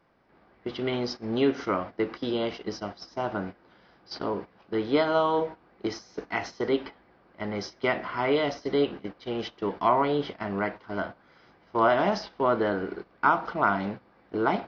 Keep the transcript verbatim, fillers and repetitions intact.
which means neutral. The pH is of seven. So the yellow is acidic, and it gets higher acidic, it changes to orange and red color. Whereas for the alkaline, light